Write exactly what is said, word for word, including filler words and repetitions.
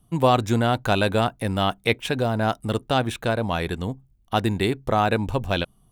നാഗാർജുന കലഗ എന്ന യക്ഷഗാന നൃത്താവിഷ്കാരമായിരുന്നു അതിന്റെ പ്രാരംഭഫലം.